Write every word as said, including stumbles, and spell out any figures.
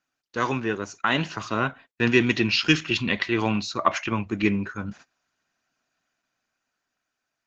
Darum wäre es einfacher, wenn wir mit den schriftlichen Erklärungen zur Abstimmung beginnen können.